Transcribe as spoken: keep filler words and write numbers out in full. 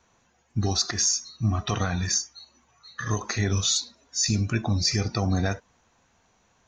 bosques, matorrales, roquedos siempre con cierta humedad.